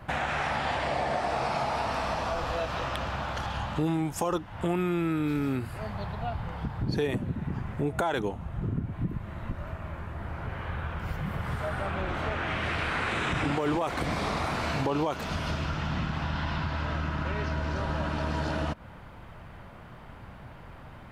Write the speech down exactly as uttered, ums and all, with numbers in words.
Un Ford, un... Sí, un cargo. Un Volkswagen. Un Volkswagen.